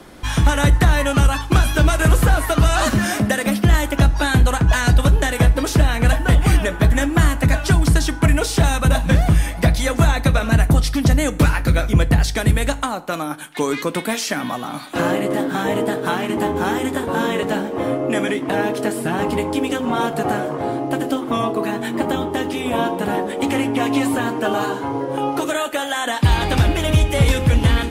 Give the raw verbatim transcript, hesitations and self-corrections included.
払いたいのならマスターまでのさっさば誰が開いたかパンドラアートは誰があっても知らんがな何百年待ったか超久しぶりのシャバだガキや若葉まだこっちくんじゃねえよバカが今確かに目があったなこういうことかシャマラン入れた入れた入れた入れた入れた眠り飽きた先で君が待ってた盾と矛が肩を抱き合ったら怒りが消え去ったら心から頭みなぎってゆく